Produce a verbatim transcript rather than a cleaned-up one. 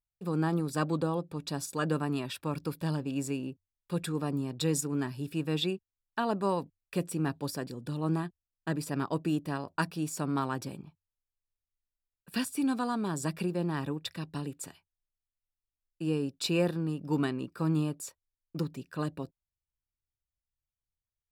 Ivo na ňu zabudol počas sledovania športu v televízii, počúvania jazzu na hi-fi veži, alebo keď si ma posadil do lona, aby sa ma opýtal, aký som mala deň. Fascinovala ma zakrivená rúčka palice. Jej čierny gumený koniec, dutý klepot.